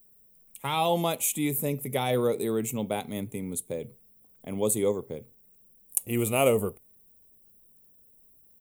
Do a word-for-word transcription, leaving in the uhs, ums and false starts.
How much do you think the guy who wrote the original Batman theme was paid? And was he overpaid? He was not overpaid.